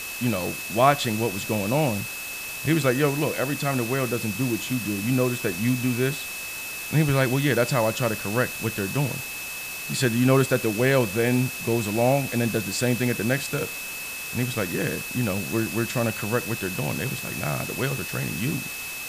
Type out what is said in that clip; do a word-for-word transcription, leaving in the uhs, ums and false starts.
you know, watching what was going on. He was like, yo, look, every time the whale doesn't do what you do, you notice that you do this? And he was like, well, yeah, that's how I try to correct what they're doing. He said, do you notice that the whale then goes along and then does the same thing at the next step? And he was like, yeah, you know, we're, we're trying to correct what they're doing. They was like, nah, the whales are training you.